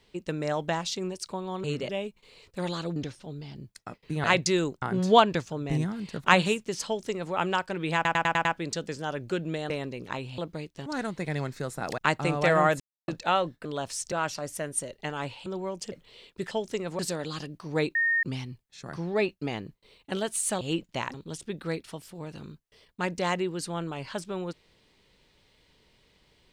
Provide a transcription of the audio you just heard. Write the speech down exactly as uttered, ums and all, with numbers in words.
The male bashing that's going on today, there are a lot of wonderful men. Uh, beyond, I do. Beyond, wonderful men. Beyond, I hate this whole thing of I'm not going to be happy, happy, happy until there's not a good man standing. I celebrate them. Well, I don't think anyone feels that way. I think oh, there I are. Oh, left. Gosh, I sense it. And I hate the world today. The whole thing of there are a lot of great men. Sure. Great men. And let's celebrate that. Let's be grateful for them. My daddy was one. My husband was